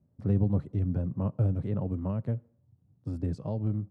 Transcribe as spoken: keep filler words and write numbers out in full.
label nog één, band ma- uh, nog één album maken. Dat is deze album.